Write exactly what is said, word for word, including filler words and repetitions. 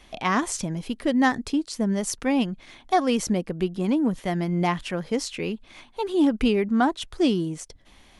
asked him if he could not teach them this spring, at least make a beginning with them in natural history, and he appeared much pleased.